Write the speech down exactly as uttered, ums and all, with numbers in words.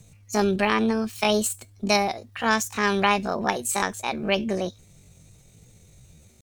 Zambrano faced the crosstown rival White Sox at Wrigley.